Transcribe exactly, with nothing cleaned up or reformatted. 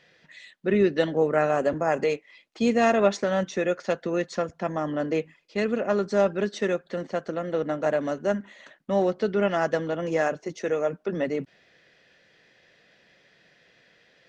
Bir ýüzden gowrak adam bardy. Tizara başlanan çörek satygy çal tamamlandy. Her bir alyja bir çörekden satylandygyna garamazdan nowatda duran adamlaryň ýarysy çörek alyp bilmedi.